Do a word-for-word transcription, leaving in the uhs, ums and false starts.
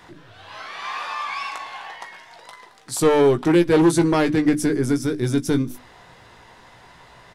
So today Telugu cinema, I think it's is it's is it's in